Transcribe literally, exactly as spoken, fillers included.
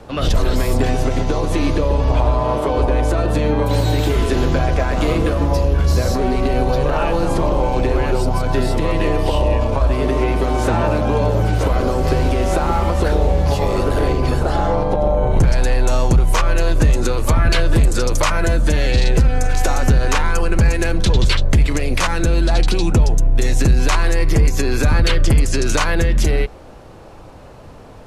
I'm a trying to make this, make it don't see dope. Hard froze back sub-zero. The kids in the back, I gave them hope. That really did what I was told. They would've want this, didn't fall. Party in the hate from the side of glow. Swallow thing inside my soul. Hold the pain, cause I fall. Fell in love with the finer things, the finer things, the finer things. Stars align when the man them toast. Pickering kinda like Pluto. This designer taste, designer taste, designer taste.